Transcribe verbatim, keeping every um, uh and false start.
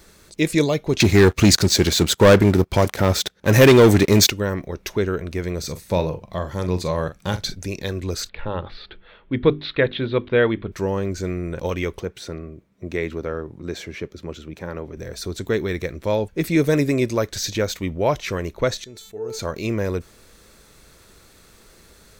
If you like what you hear, please consider subscribing to the podcast and heading over to Instagram or Twitter and giving us a follow. Our handles are at The Endless Cast. We put sketches up there, we put drawings and audio clips and engage with our listenership as much as we can over there. So it's a great way to get involved. If you have anything you'd like to suggest we watch or any questions for us, our email